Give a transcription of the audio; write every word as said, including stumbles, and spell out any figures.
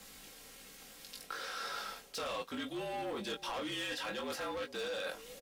자, 그리고 이제 바위에 잔형을 사용할 때